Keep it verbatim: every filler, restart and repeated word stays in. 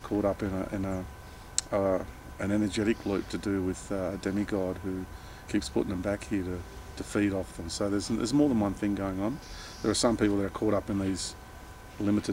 caught up in a, in a uh, an energetic loop to do with uh, a demigod who keeps putting them back here to, to feed off them. So there's, there's more than one thing going on. There are some people that are caught up in these limited